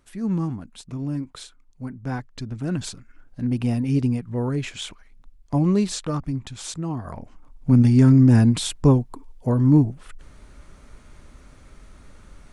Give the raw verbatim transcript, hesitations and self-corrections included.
few moments the lynx went back to the venison and began eating it voraciously, only stopping to snarl when the young men spoke or moved.